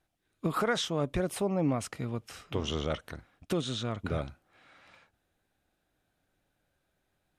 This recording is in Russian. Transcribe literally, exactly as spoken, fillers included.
Хорошо, операционной маской. Вот. Тоже жарко. Тоже жарко. Да.